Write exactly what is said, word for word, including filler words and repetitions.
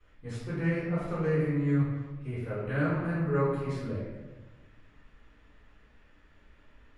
Yesterday, after leaving you, he fell down and broke his leg.